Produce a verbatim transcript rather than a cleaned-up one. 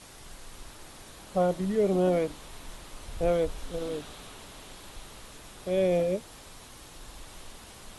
Ha, biliyorum, evet. Evet, evet. Ee,